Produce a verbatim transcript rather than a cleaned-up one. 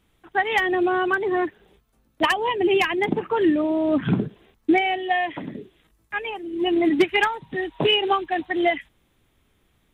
سريع انا ما معناها العوامل هي على الناس الكل و يعني الديفيرونس تصير ممكن في